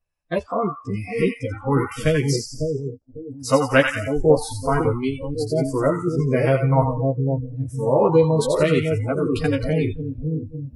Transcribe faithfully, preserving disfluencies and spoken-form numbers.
I thought they hate their horrid face. So wrecked and forced to fight on me, stand for everything they have not, and for all they most crave and never can attain.